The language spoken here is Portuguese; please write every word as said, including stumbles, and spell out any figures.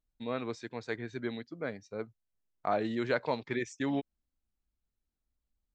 Mano, você consegue receber muito bem, sabe? Aí eu já como, cresci o